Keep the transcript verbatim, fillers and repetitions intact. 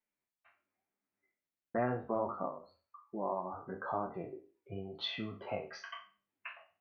Ben's vocals were recorded in two takes.